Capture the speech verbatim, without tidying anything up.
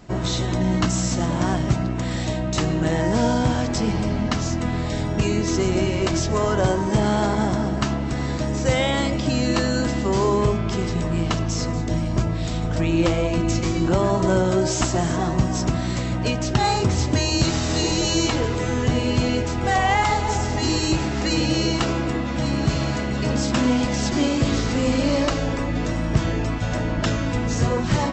Inside to melodies, music's what I love. Thank you for giving it to me, creating all those sounds. It makes me feel, it makes me feel, it makes me feel so happy.